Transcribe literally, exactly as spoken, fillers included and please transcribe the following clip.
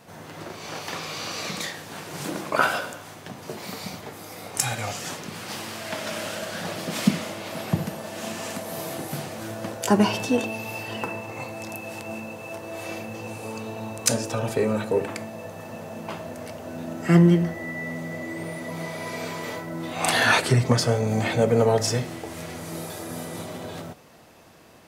Här då. طب احكي لي. عايزة تعرفي ايه وانا احكيهولك؟ عننا. احكي لك مثلا احنا قابلنا بعض ازاي؟